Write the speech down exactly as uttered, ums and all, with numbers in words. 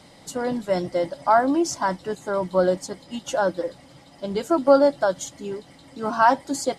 When guns were invented, armies had to throw bullets at each other, and if a bullet touched you, you had to sit